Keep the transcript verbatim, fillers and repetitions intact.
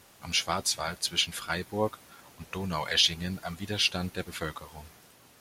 Am Schwarzwald zwischen Freiburg und Donaueschingen am Widerstand der Bevölkerung.